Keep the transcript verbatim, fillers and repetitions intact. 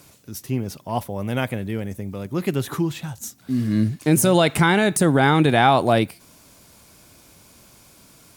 this team is awful and they're not going to do anything, but like, look at those cool shots. Mm-hmm. And so like kind of to round it out, like